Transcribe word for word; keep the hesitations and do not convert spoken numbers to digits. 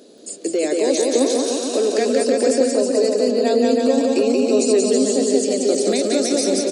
de agosto, colocando repuestos concretos hidráulicos en doce mil setecientos metros